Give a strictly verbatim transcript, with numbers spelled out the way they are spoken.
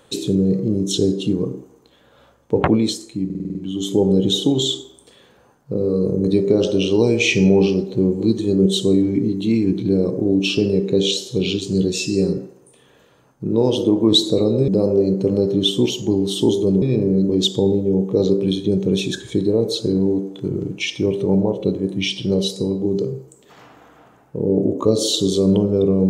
инициатива. Популистский, безусловно, ресурс, где каждый желающий может выдвинуть свою идею для улучшения качества жизни россиян. Но, с другой стороны, данный интернет-ресурс был создан во исполнение указа президента Российской Федерации от четвёртого марта две тысячи тринадцатого года. Указ за номером